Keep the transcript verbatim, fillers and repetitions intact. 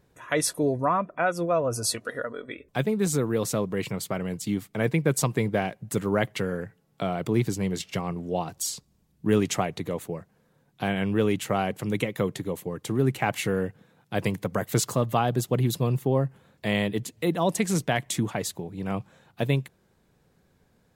high school romp as well as a superhero movie. I think this is a real celebration of Spider-Man's youth, and I think that's something that the director, uh, I believe his name is John Watts, really tried to go for, and really tried from the get-go to go for, to really capture, I think, the Breakfast Club vibe is what he was going for, and it it all takes us back to high school, you know? I think